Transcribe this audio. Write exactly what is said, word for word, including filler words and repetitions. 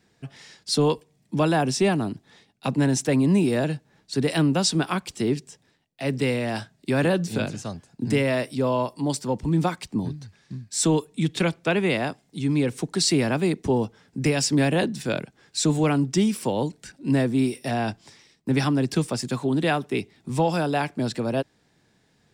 Så vad lärde sig hjärnan? Att när den stänger ner, så det enda som är aktivt är det jag är rädd för. Intressant. Mm. Det jag måste vara på min vakt mot. Mm. Mm. Så ju tröttare vi är, ju mer fokuserar vi på det som jag är rädd för. Så våran default när vi, eh, när vi hamnar i tuffa situationer, det är alltid, vad har jag lärt mig jag ska vara rädd?